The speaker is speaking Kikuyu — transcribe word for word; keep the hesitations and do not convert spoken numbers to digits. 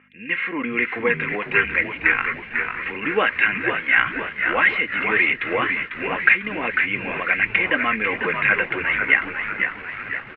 Ni bũrũri ũrĩkũ wetagwo Tanganyika? Bũrũri wa Tanzania wacenjirio rĩtwa mwaka-inĩ wa ngiri ĩmwe magana kenda ma mĩrongo ĩtandatũ na inya.